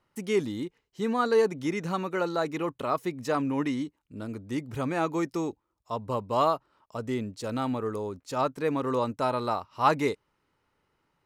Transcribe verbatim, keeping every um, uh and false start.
ಬೇಸಿಗೆಲಿ ಹಿಮಾಲಯದ್ ಗಿರಿಧಾಮಗಳಲ್ಲಾಗಿರೋ traffic jam ನೋಡಿ ನಂಗ್ ದಿಗ್ಭ್ರಮೆ ಆಗೋಯ್ತು. ಅಬ್ಬಬ್ಬಾ! ಅದೇನ್ ಜನ ಮರುಳೋ ಜಾತ್ರೆ ಮರುಳೋ ಅಂತಾರಲ ಹಾಗೆ!